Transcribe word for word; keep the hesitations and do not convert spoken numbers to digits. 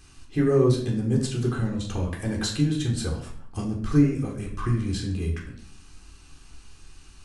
He rose in the midst of the colonel's talk and excused himself on the plea of a previous engagement.